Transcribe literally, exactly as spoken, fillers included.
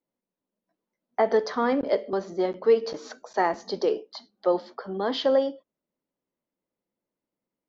At the time it was their greatest success to date, both commercially